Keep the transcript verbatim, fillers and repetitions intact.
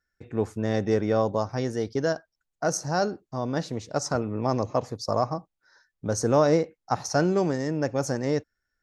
له في نادي رياضة حاجة زي كده أسهل. هو ماشي مش أسهل بالمعنى الحرفي بصراحة، بس اللي هو إيه أحسن له من إنك مثلا إيه